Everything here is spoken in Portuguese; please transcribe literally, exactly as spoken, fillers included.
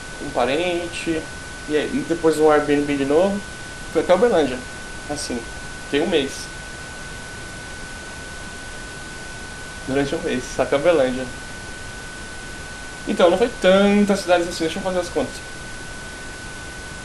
um parente, e, e depois um Airbnb de novo. Fui até Uberlândia, assim, tem um mês. Durante um mês, até Uberlândia. Então, não foi tantas cidades assim, deixa eu fazer as contas.